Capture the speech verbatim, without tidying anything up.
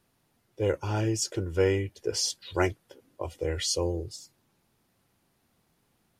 Their eyes conveyed the strength of their souls.